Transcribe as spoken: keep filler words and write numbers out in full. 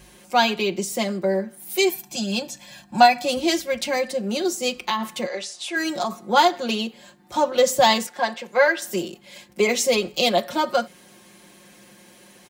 Friday, December fifteenth, marking his return to music after a string of widely publicized controversy. They're saying in a club of